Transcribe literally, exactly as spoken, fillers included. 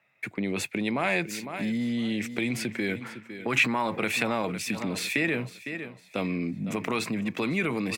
не воспринимает, и, в принципе, очень мало профессионалов действительно в сфере. Там вопрос не в дипломированности,